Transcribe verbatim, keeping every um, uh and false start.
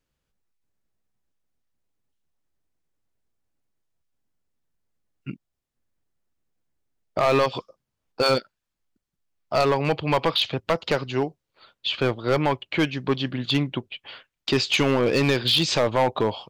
Alors, euh, alors moi pour ma part, je fais pas de cardio. Je fais vraiment que du bodybuilding. Donc, question euh, énergie, ça va encore.